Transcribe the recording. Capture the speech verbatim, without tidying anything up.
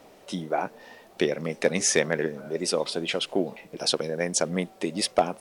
attiva per mettere insieme le, le risorse di ciascuno. La sovrintendenza mette gli spazi